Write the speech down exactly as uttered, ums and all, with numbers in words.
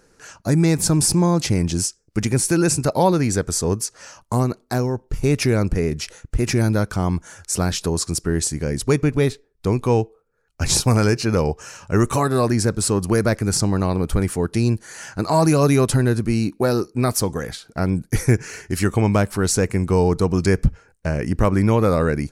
I made some small changes, but you can still listen to all of these episodes on our Patreon page, patreon.com slash those conspiracy guys. Wait, wait, wait. Don't go. I just want to let you know, I recorded all these episodes way back in the summer and autumn of twenty fourteen, and all the audio turned out to be, well, not so great. And if you're coming back for a second go double dip, uh, you probably know that already.